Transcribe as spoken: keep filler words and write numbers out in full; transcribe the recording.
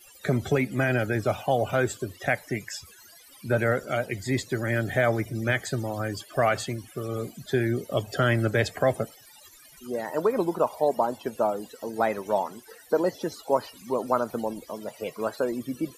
complete manner. There's a whole host of tactics that are, uh, exist around how we can maximise pricing for to obtain the best profit. Yeah, and we're going to look at a whole bunch of those later on, but let's just squash one of them on, on the head. Like, so if you did